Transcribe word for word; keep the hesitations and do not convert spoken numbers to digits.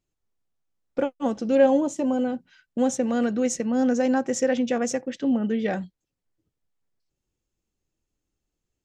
Pronto, dura uma semana, uma semana, duas semanas, aí na terceira a gente já vai se acostumando já.